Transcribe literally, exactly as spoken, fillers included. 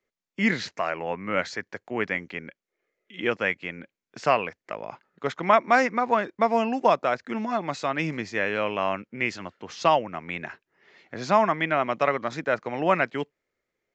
irstailu on myös sitten kuitenkin jotenkin sallittavaa. Koska mä, mä, mä, voin, mä voin luvata, että kyllä maailmassa on ihmisiä, joilla on niin sanottu sauna minä. Ja se sauna minällä mä tarkoitan sitä, että kun mä luen näitä juttuja,